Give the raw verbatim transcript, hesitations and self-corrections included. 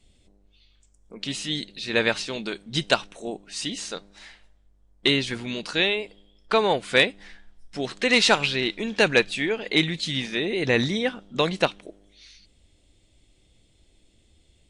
Donc ici, j'ai la version de Guitar Pro six. Et je vais vous montrer comment on fait pour télécharger une tablature et l'utiliser et la lire dans Guitar Pro.